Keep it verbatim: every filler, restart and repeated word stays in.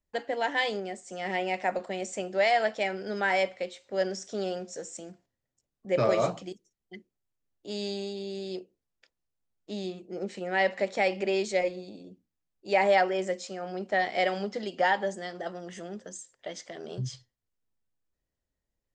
pela rainha, assim. A rainha acaba conhecendo ela, que é numa época, tipo, anos quinhentos assim, depois de Tá. Cristo. E, e enfim, uma época que a igreja e, e a realeza tinham muita, eram muito ligadas, né? Andavam juntas, praticamente.